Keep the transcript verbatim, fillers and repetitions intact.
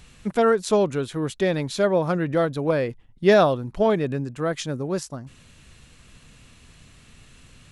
Confederate soldiers who were standing several hundred yards away yelled and pointed in the direction of the whistling.